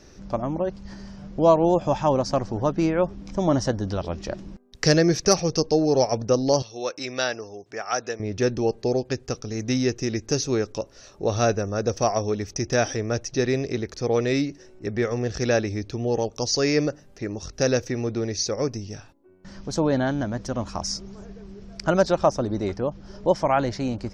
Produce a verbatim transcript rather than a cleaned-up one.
طال عمرك، واروح واحاول اصرفه وابيعه ثم انا اسدد للرجال. كان مفتاح تطور عبد الله هو إيمانه بعدم جدوى الطرق التقليدية للتسويق، وهذا ما دفعه لافتتاح متجر إلكتروني يبيع من خلاله تمور القصيم في مختلف مدن السعودية. وسوينا لنا متجر خاص. المتجر الخاص اللي بديته وفر علي شيء كثير.